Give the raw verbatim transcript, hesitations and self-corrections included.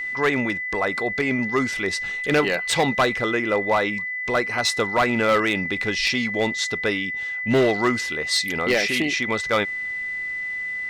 agreeing with Blake or being ruthless in a yeah. Tom Baker Leela way. Blake has to rein her in because she wants to be more ruthless. You know, yeah, she, she she wants to go in.